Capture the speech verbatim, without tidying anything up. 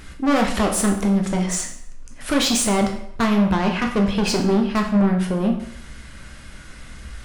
Laura felt something of this, for she said, by and by, half impatiently, half mournfully,